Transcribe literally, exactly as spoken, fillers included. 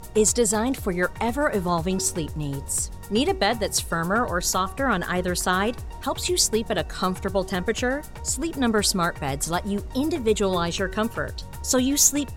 is designed for your ever-evolving sleep needs. Need a bed that's firmer or softer on either side? Helps you sleep at a comfortable temperature? Sleep Number smart beds let you individualize your comfort, so you sleep